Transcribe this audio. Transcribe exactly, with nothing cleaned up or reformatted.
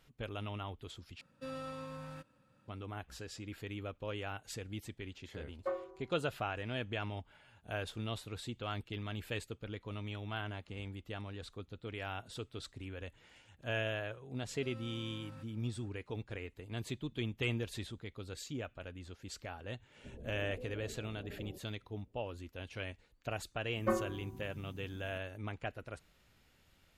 per la non autosufficienza, quando Max si riferiva poi a servizi per i cittadini. Certo. Che cosa fare? Noi abbiamo eh, sul nostro sito anche il manifesto per l'economia umana che invitiamo gli ascoltatori a sottoscrivere. Eh, una serie di, di misure concrete. Innanzitutto intendersi su che cosa sia paradiso fiscale, eh, che deve essere una definizione composita, cioè trasparenza all'interno del mancata trasparenza